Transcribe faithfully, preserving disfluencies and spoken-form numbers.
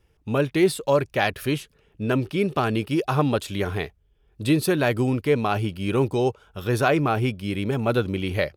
ملٹیس اور Kate fish نمکین پانی کی اہم مچھلیاں ہیں جن سے لیگون کے ماہی گیروں کو غذائی ماہی گیری میں مدد ملی ہے۔